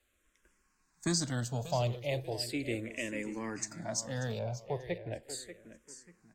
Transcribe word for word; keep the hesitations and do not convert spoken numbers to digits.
Visitors will find ample seating and a large grass area for picnics.